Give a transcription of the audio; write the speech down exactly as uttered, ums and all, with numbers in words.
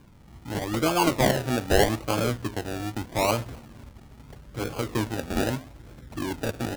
Now, you don't want to follow from the bottom corner because it will be far. But it hooks into the bottom. So you definitely